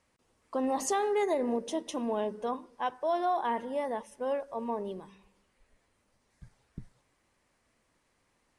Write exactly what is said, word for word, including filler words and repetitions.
Con la sangre del muchacho muerto, Apolo haría la flor homónima.